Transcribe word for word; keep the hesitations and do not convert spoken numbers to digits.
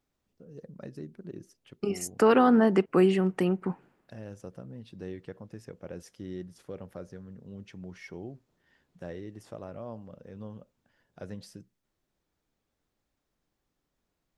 É, mas aí, beleza. Tipo, Estourou, né? Depois de um tempo. é exatamente. Daí o que aconteceu? Parece que eles foram fazer um, um último show. Daí eles falaram, ó, ma- eu não. A gente se-